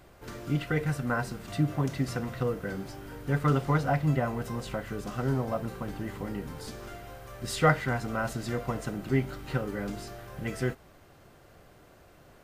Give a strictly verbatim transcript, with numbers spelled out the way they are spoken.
Each brake has a mass of two point two seven kilograms, therefore the force acting downwards on the structure is one hundred eleven point three four newtons. The structure has a mass of zero point seven three kilograms and exerts